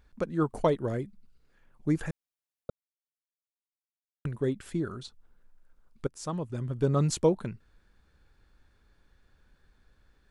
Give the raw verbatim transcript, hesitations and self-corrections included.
But you're quite right. We've had great fears, but some of them have been unspoken.